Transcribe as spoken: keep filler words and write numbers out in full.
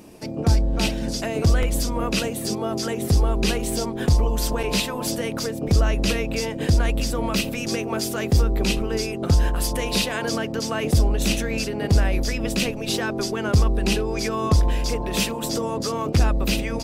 Hey, lace them up, lace them up, lace them up, lace them. Blue suede shoes stay crispy like bacon. Nikes on my feet make my cipher complete. uh, I stay shining like the lights on the street in the night. Revis take me shopping when I'm up in New York. Hit the shoe store, go and cop a few